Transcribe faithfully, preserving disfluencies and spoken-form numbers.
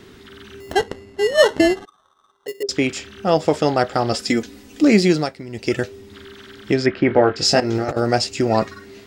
Speech. I'll fulfill my promise to you. Please use my communicator. Use the keyboard to send whatever message you want.